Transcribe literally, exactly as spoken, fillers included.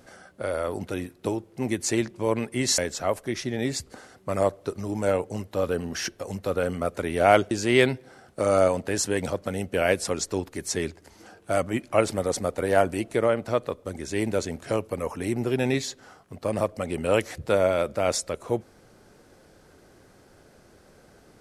äh, unter die Toten gezählt worden ist, jetzt aufgeschieden ist. Man hat nur mehr unter dem, unter dem Material gesehen äh, und deswegen hat man ihn bereits als tot gezählt. Äh, als man das Material weggeräumt hat, hat man gesehen, dass im Körper noch Leben drinnen ist und dann hat man gemerkt, äh, dass der Kopf